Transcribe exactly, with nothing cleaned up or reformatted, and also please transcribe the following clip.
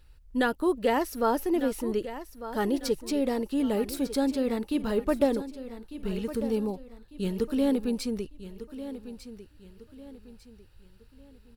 నాకు గ్యాస్ వాసన వేసింది, కానీ చెక్ చేయడానికి లైట్ స్విచ్ ఆన్ చేయడానికి భయపడ్డాను. పేలుతుందేమో, ఎందుకులే అనిపించింది.